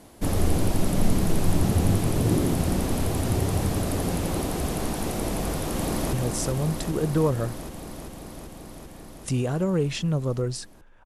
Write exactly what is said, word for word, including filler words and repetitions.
Someone to adore her. The adoration of others